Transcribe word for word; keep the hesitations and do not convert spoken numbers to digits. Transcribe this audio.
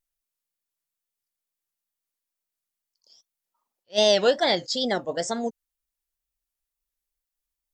Eh, voy con el chino porque son